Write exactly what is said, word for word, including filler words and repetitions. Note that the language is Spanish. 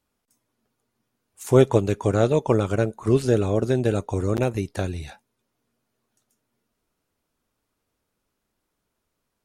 Fue condecorado con la Gran Cruz de la Orden de la Corona de Italia.